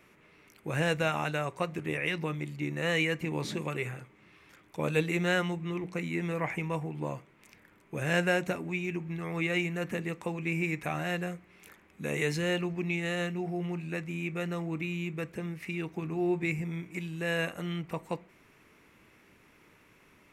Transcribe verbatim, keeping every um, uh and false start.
وهذا على قدر عظم الجناية وصغرها. قال الإمام ابن القيم رحمه الله: وهذا تأويل ابن عيينة لقوله تعالى: لا يزال بنيانهم الذي بنوا ريبة في قلوبهم إلا أن تقطع